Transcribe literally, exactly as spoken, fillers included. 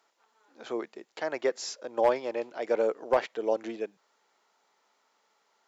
So it, it kind of gets annoying, and then I gotta rush the laundry the